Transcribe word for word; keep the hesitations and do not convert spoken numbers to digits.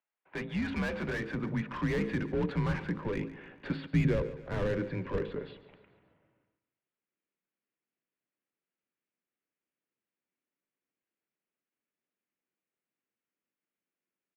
They use metadata that we've created automatically to speed up our editing process.